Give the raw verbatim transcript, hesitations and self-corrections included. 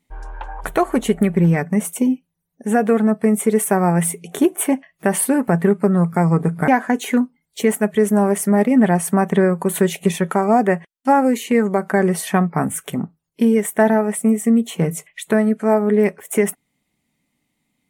«Кто хочет неприятностей?» – задорно поинтересовалась Китти, тасуя потрепанную колоду карт. «Я хочу», – честно призналась Марина, рассматривая кусочки шоколада, плавающие в бокале с шампанским, и старалась не замечать, что они плавали в тесном